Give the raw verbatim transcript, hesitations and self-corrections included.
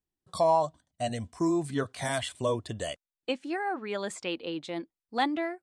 Call and improve your cash flow today. If you're a real estate agent, lender,